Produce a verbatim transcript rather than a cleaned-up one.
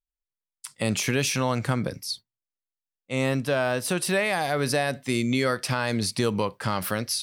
and traditional incumbents. And uh, so today I was at the New York Times DealBook Conference,